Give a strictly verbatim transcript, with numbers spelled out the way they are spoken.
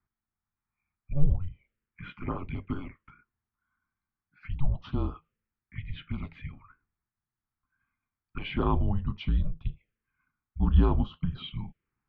Poi, strade aperte, fiducia e disperazione. Nasciamo innocenti, moriamo spesso